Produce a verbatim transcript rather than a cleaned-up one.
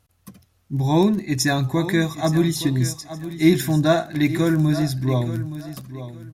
Brown était un quaker abolitionniste, et il fonda l'école Moses Brown.